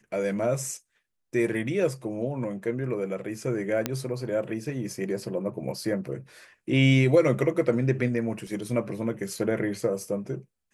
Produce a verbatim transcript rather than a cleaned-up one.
Además, te reirías como uno. En cambio, lo de la risa de gallo solo sería risa y seguirías hablando como siempre. Y bueno, creo que también depende mucho. Si eres una persona que suele reírse bastante.